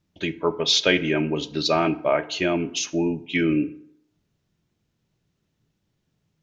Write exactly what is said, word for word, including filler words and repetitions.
The multipurpose stadium was designed by Kim Swoo-Geun.